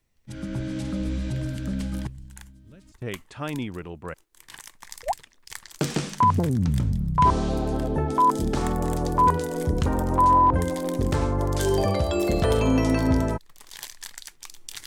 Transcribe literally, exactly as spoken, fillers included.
Let's take tiny riddle break.